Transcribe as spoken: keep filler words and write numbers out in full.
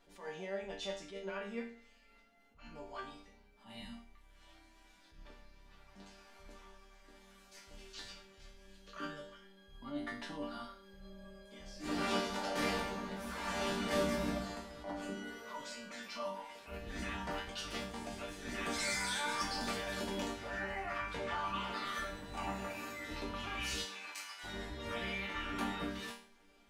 For a hearing, a chance of getting out of here? I know one either. I am. I'm the one. One in control, huh? Yes. Who's in control?